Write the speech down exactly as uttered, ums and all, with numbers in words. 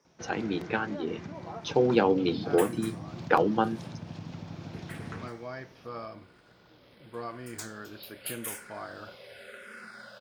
仔麵間嘢粗幼麵嗰啲九蚊 My wife um, brought me her, this is a Kindle Fire.